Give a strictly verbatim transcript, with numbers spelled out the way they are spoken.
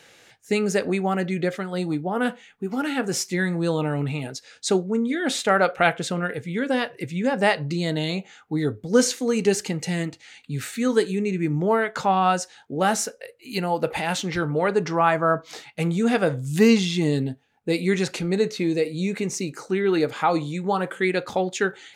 things that we want to do differently. We want to we want to have the steering wheel in our own hands. So when you're a startup practice owner, if you're that, if you have that D N A where you're blissfully discontent, you feel that you need to be more at cause, less, you know, the passenger, more the driver, and you have a vision that you're just committed to, that you can see clearly of how you want to create a culture